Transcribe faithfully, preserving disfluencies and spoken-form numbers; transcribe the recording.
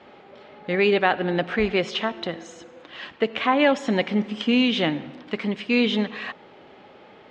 We read about them in the previous chapters. The chaos and the confusion, the confusion